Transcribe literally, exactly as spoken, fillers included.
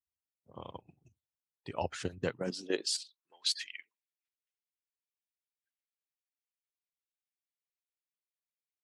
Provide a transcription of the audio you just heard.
um, the option that resonates most to you.